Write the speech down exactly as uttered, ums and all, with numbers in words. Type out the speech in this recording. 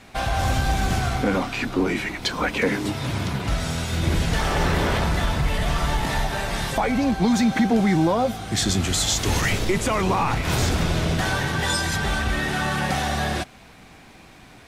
And I'll keep believing until I can. Fighting, losing people we love, this isn't just a story. It's our lives.